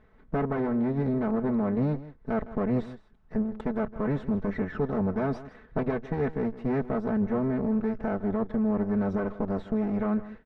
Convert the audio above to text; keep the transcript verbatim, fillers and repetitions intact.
در بیانیه این نهاد مالی در پاریس که در پاریس منتشر شد آمده است اگرچه اف ای تی اف از انجام عمده تغییرات مورد نظر خود از سوی ایران